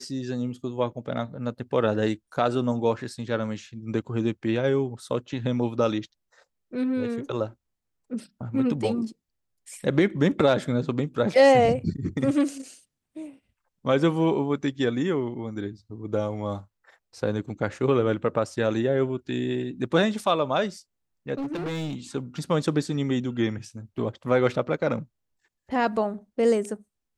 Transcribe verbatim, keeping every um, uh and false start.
esses animes que eu vou acompanhar na, na temporada. Aí, caso eu não goste, assim, geralmente, no decorrer do E P, aí eu só te removo da lista. E aí Uhum, fica lá. Mas muito bom. entendi. É bem, bem prático, né? Sou bem prático, assim. É. Mas eu vou, eu vou ter que ir ali, ô, ô Andrés. Eu vou dar uma saída com o cachorro, levar ele pra passear ali. Aí eu vou ter. Depois a gente fala mais. E até Uhum. também, sobre- principalmente sobre esse anime aí do Gamers, né? Tu, acho que tu vai gostar pra caramba. Tá bom, beleza.